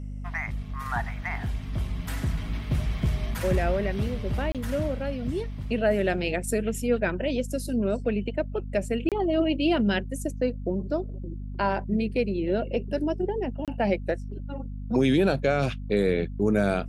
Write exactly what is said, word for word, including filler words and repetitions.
de Mala Idea. Hola, hola amigos de País Lobo, Radio Mía y Radio La Mega. Soy Rocío Cambra y esto es un nuevo Política Podcast. El día de hoy, día martes, estoy junto a mi querido Héctor Maturana. ¿Cómo estás, Héctor? Muy bien, acá eh, una